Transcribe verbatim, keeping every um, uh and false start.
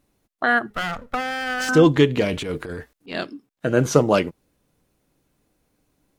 Still good guy Joker. Yep. And then some, like,